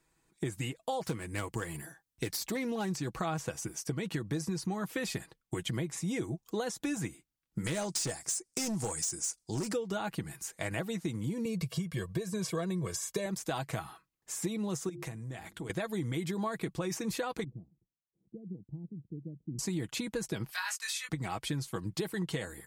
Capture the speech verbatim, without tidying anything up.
is the ultimate no-brainer. It streamlines your processes to make your business more efficient, which makes you less busy. Mail checks, invoices, legal documents, and everything you need to keep your business running with Stamps dot com. Seamlessly connect with every major marketplace and shopping. Schedule package pickup. See your cheapest and fastest shipping options from different carriers.